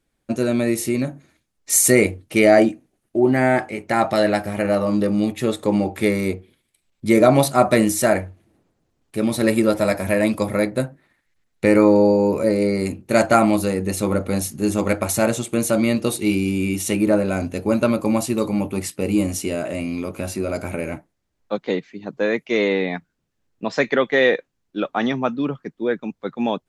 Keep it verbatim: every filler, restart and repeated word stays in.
de medicina, sé que hay una etapa de la carrera donde muchos como que llegamos a pensar que hemos elegido hasta la carrera incorrecta, pero eh, tratamos de, de, sobrepens- de sobrepasar esos pensamientos y seguir adelante. Cuéntame cómo ha sido como tu experiencia en lo que ha sido la carrera. Ok, fíjate de que, no sé, creo que los años más duros que tuve como- fue como